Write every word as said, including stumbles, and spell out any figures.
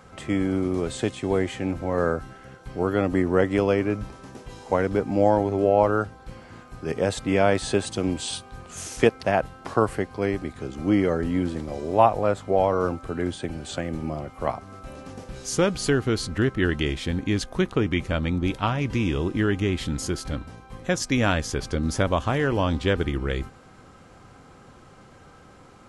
to a situation where we're going to be regulated quite a bit more with water. The S D I systems fit that perfectly because we are using a lot less water and producing the same amount of crop. Subsurface drip irrigation is quickly becoming the ideal irrigation system. S D I systems have a higher longevity rate